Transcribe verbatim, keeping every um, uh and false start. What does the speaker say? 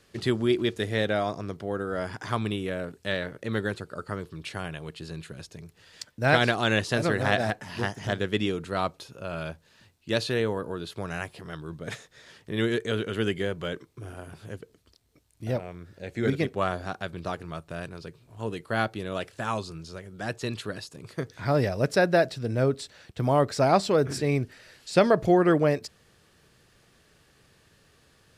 Too, we we have to hit uh, on the border uh, how many uh, uh, immigrants are, are coming from China, which is interesting. China Uncensored had, had had a video dropped uh, yesterday or, or this morning. I can't remember, but it, it, was, it was really good. But uh, if, yep. um, a few other can, people I, I've been talking about that, and I was like, "Holy crap!" You know, like thousands. Like that's interesting. Hell yeah! Let's add that to the notes tomorrow because I also had seen some reporter went.